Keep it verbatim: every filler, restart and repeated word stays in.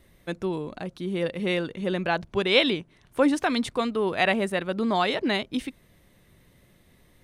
momento aqui re, re, relembrado por ele, foi justamente quando era reserva do Neuer, né? E ficou